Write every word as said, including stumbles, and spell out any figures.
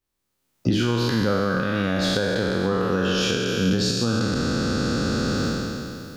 These rules can govern any aspect of the work relationship, from discipline